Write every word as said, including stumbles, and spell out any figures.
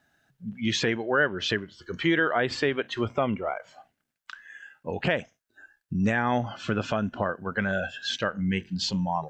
You save it wherever. Save it to the computer. I save it to a thumb drive. Okay, now for the fun part. We're going to start making some models.